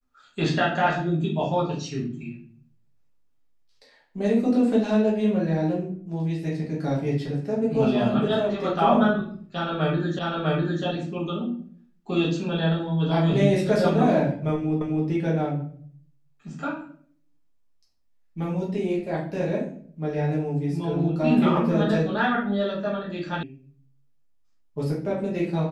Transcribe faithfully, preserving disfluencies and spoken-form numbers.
Star cast भी उनकी बहुत अच्छी होती है। मेरे को तो फिलहाल अभी मलयालम मूवीज देखने का काफी अच्छा लगता है, बिकॉज वहां मलयालम पे यार, जो आप मुझे देखते हो बताओ, ना। मैं क्या नाम, मैं भी तो चाह मैं भी तो चाह एक्सप्लोर करूँ। कोई अच्छी मलयालम मूवी बताओ जो आपने हिट इसका एकदम सुना हो। है, ममूटी का नाम? किसका? ममूटी एक एक्टर है मलयालम मूवीज का, वो ममूटी काफी नाम तो मतलब मैंने ज, सुना है, बट मुझे लगता है मैंने देखा नहीं। हो सकता है आपने देखा